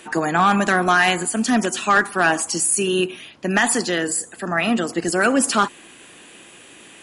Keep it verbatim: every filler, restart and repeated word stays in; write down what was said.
going on with our lives. And sometimes it's hard for us to see the messages from our angels because they're always talking